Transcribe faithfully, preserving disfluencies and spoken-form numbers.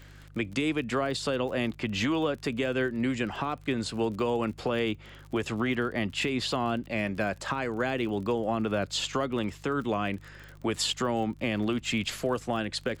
McDavid, Draisaitl, and Caggiula together. Nugent Hopkins will go and play with Reeder and Chiasson, and uh, Ty Rattie will go onto that struggling third line with Strome and Lucic. Fourth line expected